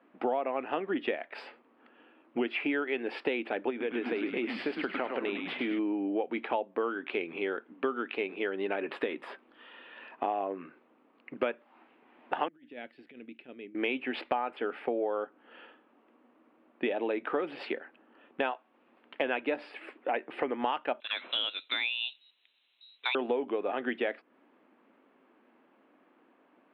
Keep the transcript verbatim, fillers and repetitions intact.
brought on Hungry Jack's, which here in the States, I believe it is a, a sister company to what we call Burger King here, Burger King here in the United States. Um, but Hungry Jack's is going to become a major sponsor for the Adelaide Crows this year. Now, and I guess I, from the mock-up, their logo, the Hungry Jack's